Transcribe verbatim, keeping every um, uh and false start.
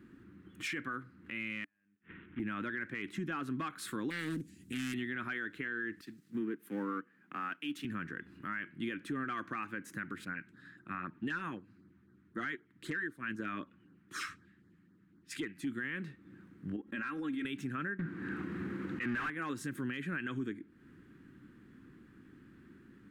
shipper, and you know they're going to pay two thousand bucks for a load, and you're going to hire a carrier to move it for uh, eighteen hundred. All right, you get a two hundred dollar profit, it's ten percent. Uh, now, right, carrier finds out he's getting two grand, and I'm only getting eighteen hundred, and now I get all this information. I know who the